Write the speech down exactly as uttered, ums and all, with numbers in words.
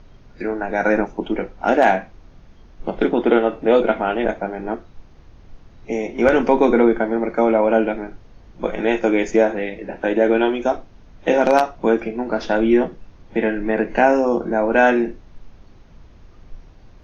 tener una carrera en un futuro. Ahora, construir futuro de otras maneras también, ¿no? Eh, igual un poco creo que cambió el mercado laboral también. En esto que decías de la estabilidad económica, es verdad, puede que nunca haya habido, pero el mercado laboral